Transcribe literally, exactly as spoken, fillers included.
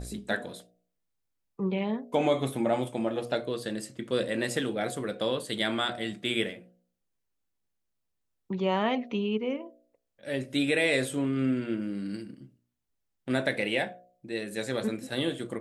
Sí, tacos. Ya. ¿Cómo acostumbramos comer los tacos en ese tipo de, en ese lugar, sobre todo, se llama El Tigre. Ya, el tigre. El Tigre es un, una taquería desde hace bastantes Ujú. años, yo creo